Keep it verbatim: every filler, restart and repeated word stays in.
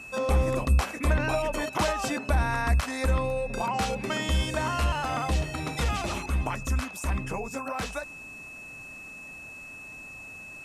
Me love it when she back it up on me now. Yeah. Bite your lips and close your eyes.